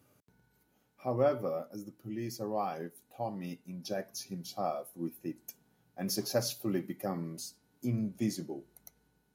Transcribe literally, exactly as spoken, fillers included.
However, as the police arrive, Tommy injects himself with it and successfully becomes invisible.